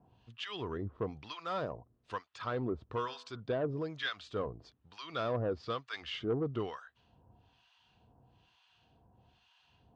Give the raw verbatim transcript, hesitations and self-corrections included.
Jewelry from Blue Nile. From timeless pearls to dazzling gemstones, Blue Nile has something she'll adore.